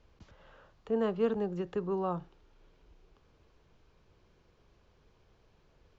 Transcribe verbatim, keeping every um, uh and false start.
ты наверное где ты была